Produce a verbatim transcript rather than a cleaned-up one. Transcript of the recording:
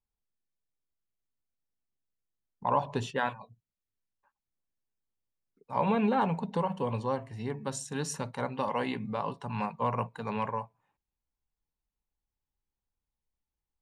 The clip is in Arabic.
ما روحتش يعني. عموما لا، انا كنت روحت وانا صغير كتير، بس لسه الكلام ده قريب بقى، قلت اما اجرب كده مره.